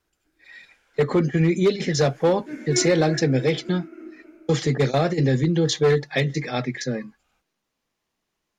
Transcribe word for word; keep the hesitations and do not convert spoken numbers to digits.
Der kontinuierliche Support für sehr langsame Rechner dürfte gerade in der Windows-Welt einzigartig sein.